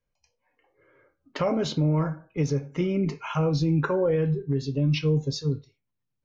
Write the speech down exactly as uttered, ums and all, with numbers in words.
Thomas More is a themed housing co-ed residential facility.